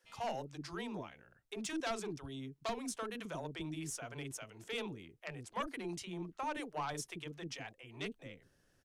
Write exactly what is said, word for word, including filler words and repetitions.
called the Dreamliner. In two thousand three, Boeing started developing the seven eighty-seven family, and its marketing team thought it wise to give the jet a nickname.